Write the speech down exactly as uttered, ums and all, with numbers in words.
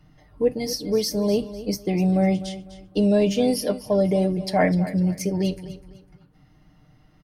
Witnessed recently is the emerge, emergence of holiday retirement community living.